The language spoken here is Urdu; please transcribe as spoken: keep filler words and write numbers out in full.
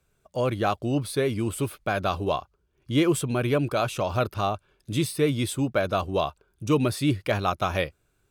اور یعقوب سے یوسف پیدا ہوا، یہ اس مریم کا شوہر تھا جس سے یسوع پیدا ہوا جو مسیح کہلاتا ہے۔